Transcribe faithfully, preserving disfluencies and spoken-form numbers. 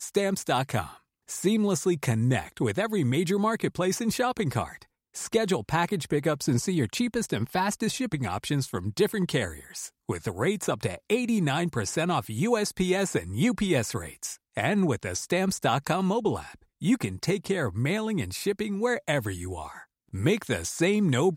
Stamps dot com. Seamlessly connect with every major marketplace and shopping cart. Schedule package pickups and see your cheapest and fastest shipping options from different carriers, with rates up to eighty-nine percent off U S P S and U P S rates. And with the Stamps dot com mobile app, you can take care of mailing and shipping wherever you are. Make the same no